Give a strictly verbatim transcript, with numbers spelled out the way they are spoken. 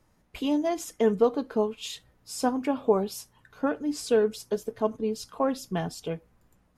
Pianist and vocal coach Sandra Horst currently serves as the company's chorus master.